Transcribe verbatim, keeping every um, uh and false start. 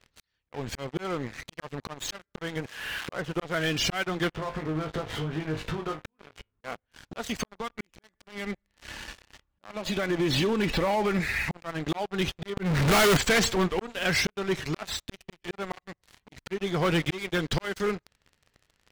und verwirren, dich aus dem Konzept bringen. Weißt du, du hast eine Entscheidung getroffen, du wirst das und jenes tun, dann tu das. Ja. Lass dich von Gott nicht wegbringen. Ja, lass dich deine Vision nicht rauben und deinen Glauben nicht nehmen. Bleibe fest und unerschütterlich. Lass dich nicht irre machen. Ich predige heute gegen den Teufel.